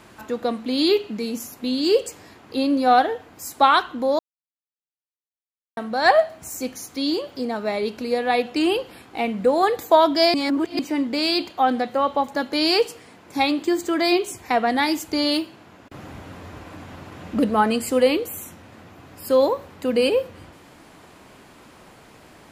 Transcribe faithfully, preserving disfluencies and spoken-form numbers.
To complete this speech in your Spark book number sixteen in a very clear writing, and don't forget mention date on the top of the page. Thank you students. Have a nice day. Good morning students. So today